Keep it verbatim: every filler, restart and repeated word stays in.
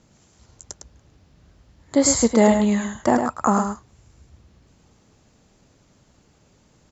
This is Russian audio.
до свидания так а